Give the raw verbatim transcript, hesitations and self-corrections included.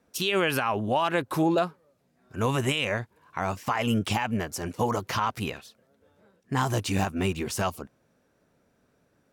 Here is our water cooler, and over there are our filing cabinets and photocopiers. Now that you have made yourself a